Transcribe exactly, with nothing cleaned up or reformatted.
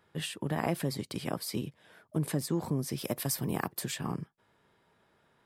oder eifersüchtig auf sie und versuchen, sich etwas von ihr abzuschauen.